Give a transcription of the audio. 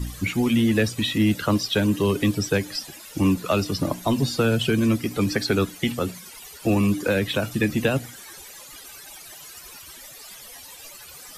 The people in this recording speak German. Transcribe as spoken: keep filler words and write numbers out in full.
schwule, lesbische, transgender, intersex und alles, was noch anderes äh, Schönes noch gibt an sexueller Vielfalt und äh, Geschlechtsidentität.